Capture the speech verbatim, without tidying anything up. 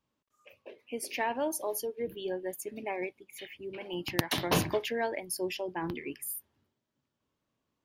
His travels also reveal the similarities of human nature across cultural and social boundaries.